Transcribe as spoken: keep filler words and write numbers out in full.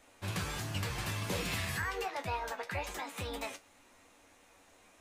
Under the veil of a Christmas scene is